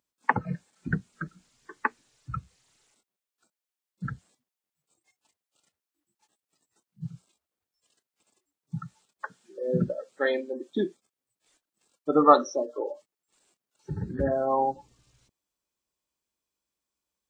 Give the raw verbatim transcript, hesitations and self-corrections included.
And our frame number two for the run cycle. Now,